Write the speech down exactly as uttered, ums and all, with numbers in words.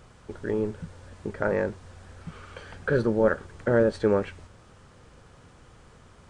green, and cayenne. Because of the water. Alright, that's too much.